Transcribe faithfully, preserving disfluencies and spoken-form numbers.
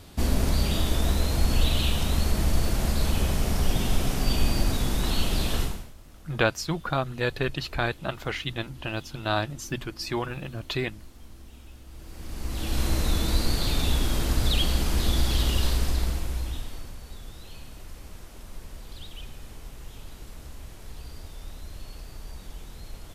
Dazu kamen Lehrtätigkeiten an verschiedenen internationalen Institutionen in Athen.